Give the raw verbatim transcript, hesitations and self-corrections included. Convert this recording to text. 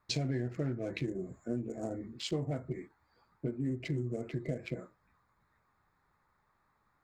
having a friend like you, and I'm so happy that you two got to catch up.